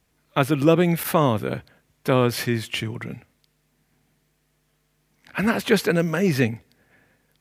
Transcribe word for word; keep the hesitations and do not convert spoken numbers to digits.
as a loving father does his children. And that's just an amazing,